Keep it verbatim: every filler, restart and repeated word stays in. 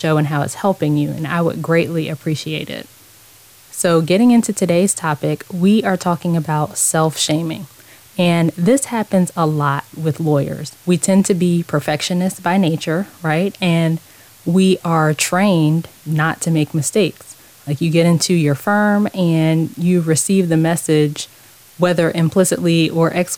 show and how it's helping you, and I would greatly appreciate it. So getting into today's topic, we are talking about self-shaming. And this happens a lot with lawyers. We tend to be perfectionists by nature, right? And we are trained not to make mistakes. Like you get into your firm and you receive the message, whether implicitly or explicitly,